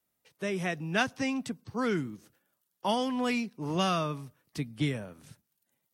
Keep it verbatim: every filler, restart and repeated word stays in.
They had nothing to prove, only love to give.